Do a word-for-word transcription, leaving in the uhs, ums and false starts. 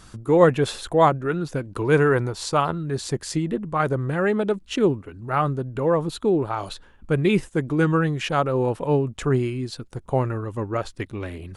gorgeous squadrons that glitter in the sun is succeeded by the merriment of children round the door of a schoolhouse, beneath the glimmering shadow of old trees at the corner of a rustic lane.